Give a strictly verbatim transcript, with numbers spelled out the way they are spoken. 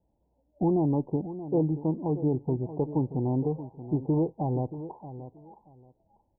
Una noche, Ellison oye el proyector funcionando y sube al ático.